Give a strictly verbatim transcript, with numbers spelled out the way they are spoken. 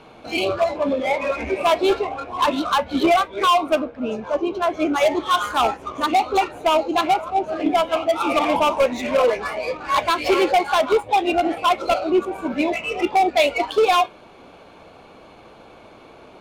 crime contra a mulher, se a gente atingir a causa do crime, se a gente agir na educação, na reflexão e na responsabilização desses homens autores de violência. A cartilha já está disponível no site da Polícia Civil e contém o que é o